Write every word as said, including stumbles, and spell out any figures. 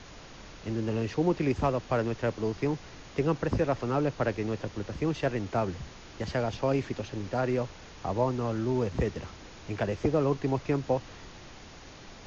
en donde los insumos utilizados para nuestra producción tengan precios razonables para que nuestra explotación sea rentable, ya sea gasoil, fitosanitarios, abonos, luz, etcétera, encarecidos en los últimos tiempos